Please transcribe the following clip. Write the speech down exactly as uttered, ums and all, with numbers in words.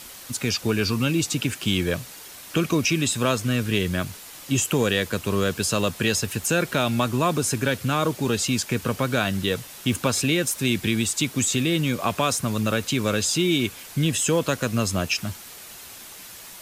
в школе журналистики в Киеве. Только учились в разное время. История, которую описала пресс-офицерка, могла бы сыграть на руку российской пропаганде и впоследствии привести к усилению опасного нарратива России. Не все так однозначно.